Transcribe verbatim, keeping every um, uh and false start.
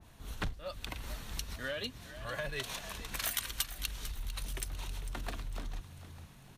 Oh. You ready? Ready.